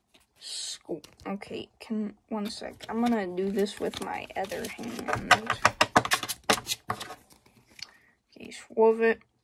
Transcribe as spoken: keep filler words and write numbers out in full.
Oh, okay, can, one sec. I'm gonna do this with my other hand. Okay, swerve it.